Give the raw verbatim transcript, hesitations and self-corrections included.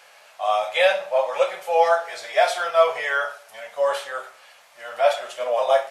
Uh, again, what we're looking for is a yes or a no here, and of course your, your investor is going to want to like